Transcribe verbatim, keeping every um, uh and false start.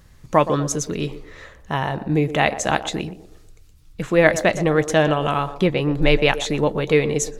problems as we uh, moved out. So actually, if we're expecting a return on our giving, maybe actually what we're doing is